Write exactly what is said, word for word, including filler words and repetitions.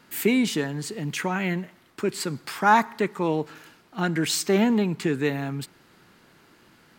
Ephesians and try and put some practical understanding to them.